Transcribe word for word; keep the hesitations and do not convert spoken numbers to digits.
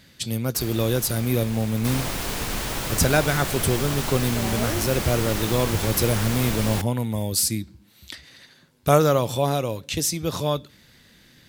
نعمت ولایت امیرالمؤمنین و طلب عفو و توبه میکنیم به محضر پروردگار به خاطر همه گناهان و معاصی. برادرها خواهرها، کسی بخواد